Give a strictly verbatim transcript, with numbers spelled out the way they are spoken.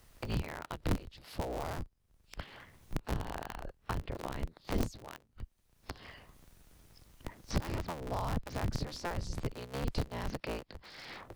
And here on page four, uh, underline this one. So I have a lot of exercises that you need to navigate